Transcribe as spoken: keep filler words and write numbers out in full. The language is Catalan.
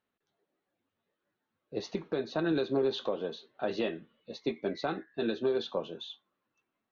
Estic pensant en les meves coses, agent, estic pensant en les meves coses.